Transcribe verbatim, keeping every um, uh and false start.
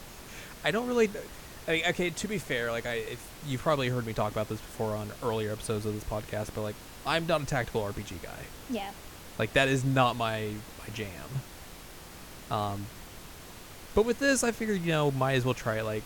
I don't really... I mean, okay, to be fair, like, I if you've probably heard me talk about this before on earlier episodes of this podcast, but, like, I'm not a tactical R P G guy. Yeah. Like, that is not my, my jam. Um, but with this, I figured, you know, might as well try it. Like,